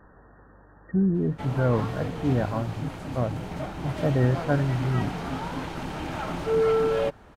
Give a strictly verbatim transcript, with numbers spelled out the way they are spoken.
Two years ago, right here on this spot, I had a sudden dream.